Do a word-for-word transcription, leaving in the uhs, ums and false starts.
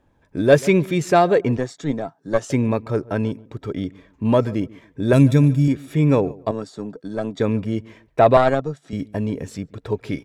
ꯂꯁꯤꯡ ꯐꯤ ꯁꯥꯕ ꯏꯟꯗꯁꯇ꯭ꯔꯤꯅ ꯂꯁꯤꯡ ꯃꯈꯜ ꯑꯅꯤ ꯄꯨꯊꯣꯛꯏ ꯃꯗꯨꯗꯤ ꯂꯪꯖꯝꯒꯤ ꯐꯤꯉꯧ ꯑꯃꯁꯨꯡ ꯂꯪꯖꯝꯒꯤ ꯇꯕꯥꯔꯕ ꯐꯤ ꯑꯅꯤ ꯑꯁꯤ ꯄꯨꯊꯣꯛꯈꯤ꯫